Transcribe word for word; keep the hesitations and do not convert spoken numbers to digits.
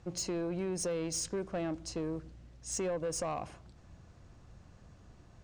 to use a screw clamp to seal this off.